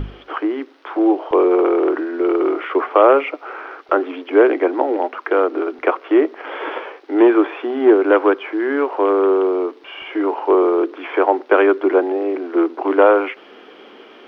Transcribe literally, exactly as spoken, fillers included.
Prix pour euh, le chauffage individuel également, ou en tout cas de, de quartier, mais aussi euh, la voiture, euh, sur euh, différentes périodes de l'année, le brûlage